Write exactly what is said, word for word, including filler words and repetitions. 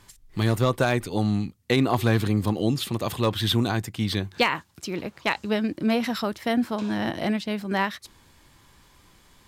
Maar je had wel tijd om één aflevering van ons, van het afgelopen seizoen, uit te kiezen. Ja, tuurlijk. Ja, ik ben een mega groot fan van uh, N R C Vandaag.